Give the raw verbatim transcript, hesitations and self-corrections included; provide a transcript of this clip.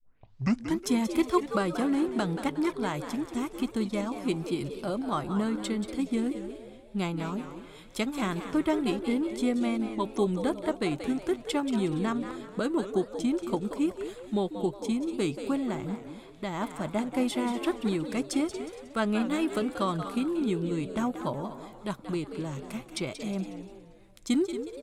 Thánh cha kết thúc bài giáo lý bằng cách nhắc lại chứng tác Kitô giáo hiện diện ở mọi nơi trên thế giới. Ngài nói, chẳng hạn tôi đang nghĩ đến Yemen, một vùng đất đã bị thương tích trong nhiều năm bởi một cuộc chiến khủng khiếp, một cuộc chiến bị quên lãng, đã và đang gây ra rất nhiều cái chết, và ngày nay vẫn còn khiến nhiều người đau khổ, đặc biệt là các trẻ em. Chính